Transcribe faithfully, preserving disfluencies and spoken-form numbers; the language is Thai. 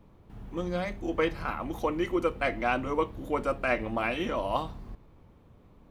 มึงจะให้กูไปถามคนที่กูจะแต่งงานด้วยว่ากูควรจะแต่งไหมหรอ